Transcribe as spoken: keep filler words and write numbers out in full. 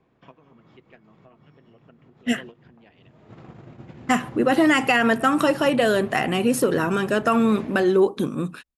เขาก็เอามาคิดกันเนาะสำหรับถ้าเป็นรถบรรทุกแล้วก็รถคันใหญ่เนี่ยค่ะวิวัฒนาการมันต้องค่อยๆเดินแต่ในที่สุดแล้วมันก็ต้องบรรลุถึง